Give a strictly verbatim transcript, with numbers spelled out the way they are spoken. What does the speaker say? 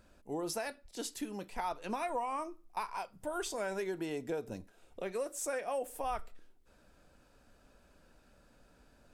Or is that just too macabre? Am I wrong? I, I, personally, I think it would be a good thing. Like, let's say, oh, fuck,